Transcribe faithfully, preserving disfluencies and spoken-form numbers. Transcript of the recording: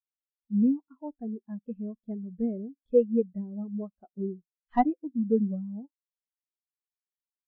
nĩo ahotani a kĩheo kĩa Nobel kĩgiĩ ndawa mwaka ũyũ. Harĩ ũthundũri wao,